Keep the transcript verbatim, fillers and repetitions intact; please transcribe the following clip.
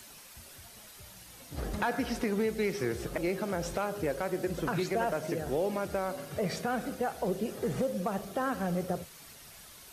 Άτυχη στιγμή επίσης. Είχαμε αστάθεια, κάτι δεν σου βγήκε με τα σηκώματα. Αισθάνθηκα ότι δεν πατάγανε τα